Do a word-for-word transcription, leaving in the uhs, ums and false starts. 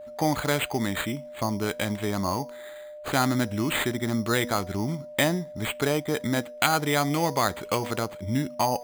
congrescommissie van de N V M O. Samen met Loes zit ik in een breakout room en we spreken met Adriaan Noorbart over dat nu al